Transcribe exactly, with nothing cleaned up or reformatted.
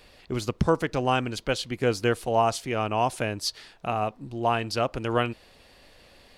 it was the perfect alignment, especially because their philosophy on offense uh, lines up, and they're running